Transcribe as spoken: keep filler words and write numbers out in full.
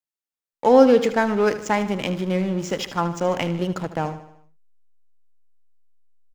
Old Yio Chu Kang Road Science and Engineering Research Council and Link Hotel.